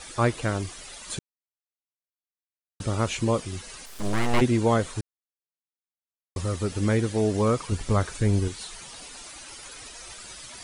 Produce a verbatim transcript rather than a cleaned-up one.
I can. To Hashmati, my lady wife her, but the maid of all work with black fingers.